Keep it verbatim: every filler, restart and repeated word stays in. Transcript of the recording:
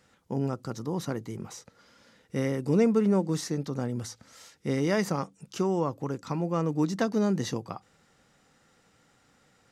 音楽活動をされています。えー、ごねんぶりのご出演となります。えー、八重さん、今日はこれ鴨川のご自宅なんでしょうか？